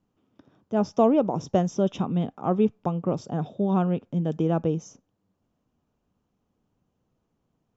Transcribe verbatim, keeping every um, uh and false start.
there are story about Spencer Chapman Ariff Bongso and Ho Rih Hwa in the database